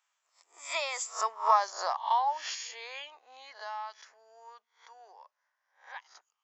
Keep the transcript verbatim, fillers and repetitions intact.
This was all 谁你的图度。